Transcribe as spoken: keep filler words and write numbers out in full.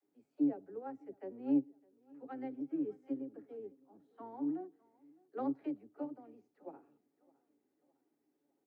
ici à Blois cette année pour analyser et célébrer ensemble l'entrée du corps dans l'histoire.